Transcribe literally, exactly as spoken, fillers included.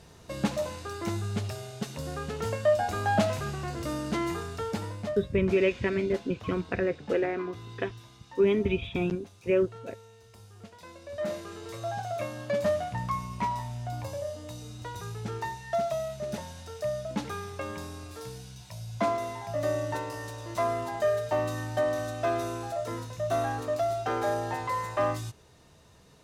Suspendió el examen de admisión para la Escuela de Música Friedrichshain-Kreuzberg.